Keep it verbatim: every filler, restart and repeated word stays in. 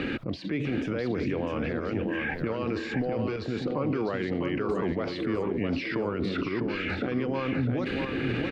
I'm speaking today with Ylan Heron. Ylan is small business underwriting leader for Westfield Insurance Group. And Ylan, what